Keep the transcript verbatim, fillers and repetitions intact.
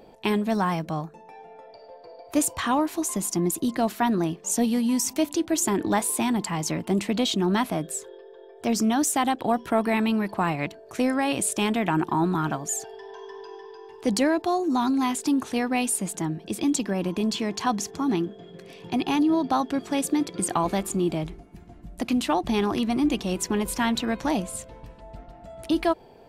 and reliable. This powerful system is eco-friendly, so you'll use fifty percent less sanitizer than traditional methods. There's no setup or programming required. ClearRay is standard on all models. The durable, long-lasting ClearRay system is integrated into your tub's plumbing. An annual bulb replacement is all that's needed. The control panel even indicates when it's time to replace. Eco